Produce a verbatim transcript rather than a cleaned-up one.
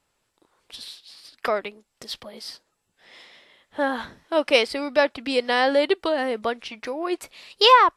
just guarding this place. Uh, okay, so we're about to be annihilated by a bunch of droids. Yeah,